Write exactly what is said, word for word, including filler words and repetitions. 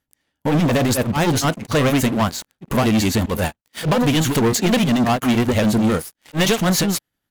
What I mean by that is that the Bible does not declare everything at once. We provide an easy example of that. The Bible begins with the words, "In the beginning God created the heavens and the earth." And then just one sentence,